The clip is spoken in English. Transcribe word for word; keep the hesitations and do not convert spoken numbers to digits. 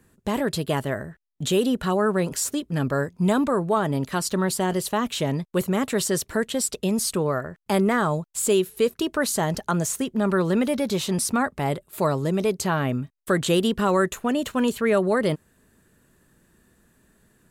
better together. J D Power ranks Sleep Number number one in customer satisfaction with mattresses purchased in-store. And now, save fifty percent on the Sleep Number Limited Edition Smart Bed for a limited time. For J D Power twenty twenty-three award